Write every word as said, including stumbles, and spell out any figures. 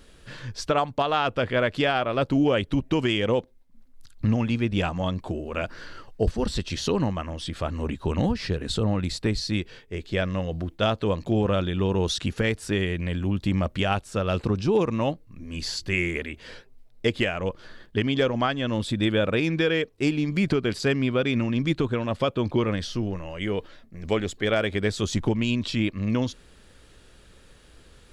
strampalata cara Chiara la tua, è tutto vero, non li vediamo ancora. O forse ci sono ma non si fanno riconoscere, sono gli stessi eh, che hanno buttato ancora le loro schifezze nell'ultima piazza l'altro giorno? Misteri. È chiaro, l'Emilia Romagna non si deve arrendere e l'invito del Sammy Varin, un invito che non ha fatto ancora nessuno. Io voglio sperare che adesso si cominci, non